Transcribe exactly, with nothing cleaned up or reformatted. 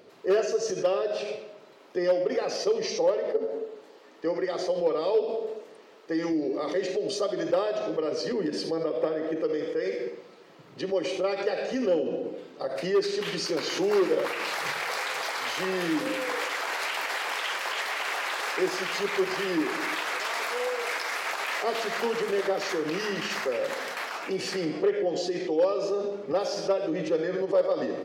essa cidade tem a obrigação histórica, tem a obrigação moral, tem o, a responsabilidade com o Brasil, e esse mandatário aqui também tem, de mostrar que aqui não, aqui esse tipo de censura, de esse tipo de atitude negacionista, enfim, preconceituosa, na cidade do Rio de Janeiro não vai valer.